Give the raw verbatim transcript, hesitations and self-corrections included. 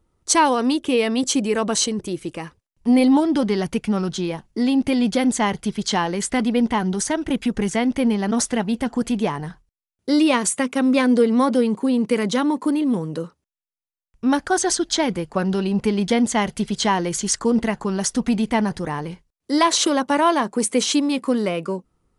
Ciao amiche e amici di Roba Scientifica. Nel mondo della tecnologia, l'intelligenza artificiale sta diventando sempre più presente nella nostra vita quotidiana. L'I A sta cambiando il modo in cui interagiamo con il mondo. Ma cosa succede quando l'intelligenza artificiale si scontra con la stupidità naturale? Lascio la parola a queste scimmie con l'ego.